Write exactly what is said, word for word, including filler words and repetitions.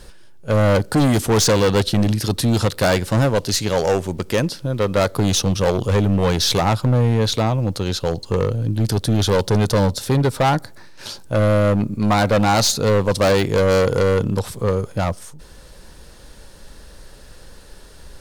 Uh, kun je je voorstellen dat je in de literatuur gaat kijken van hè, wat is hier al over bekend. Hè, daar, daar kun je soms al hele mooie slagen mee uh, slaan, want er is al uh, in de literatuur is wel het een en ander te vinden vaak. Uh, maar daarnaast uh, wat wij uh, uh, nog uh, ja,